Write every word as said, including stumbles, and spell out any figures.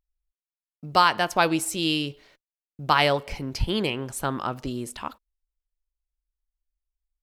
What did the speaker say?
But that's why we see bile containing some of these toxins.